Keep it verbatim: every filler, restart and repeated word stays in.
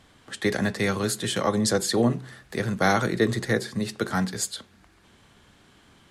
besteht eine terroristische Organisation, deren wahre Identität nicht bekannt ist.